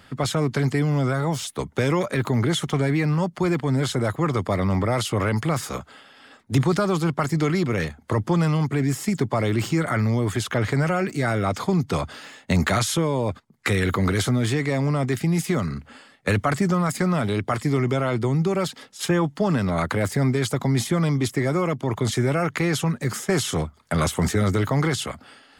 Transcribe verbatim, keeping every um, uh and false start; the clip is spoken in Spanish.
el pasado treinta y uno de agosto, pero el Congreso todavía no puede ponerse de acuerdo para nombrar su reemplazo. Diputados del Partido Libre proponen un plebiscito para elegir al nuevo fiscal general y al adjunto, en caso que el Congreso no llegue a una definición. El Partido Nacional y el Partido Liberal de Honduras se oponen a la creación de esta comisión investigadora por considerar que es un exceso en las funciones del Congreso.